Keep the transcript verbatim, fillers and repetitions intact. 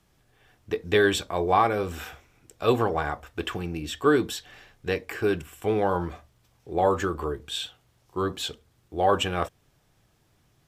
th- there's a lot of overlap between these groups that could form larger groups, groups large enough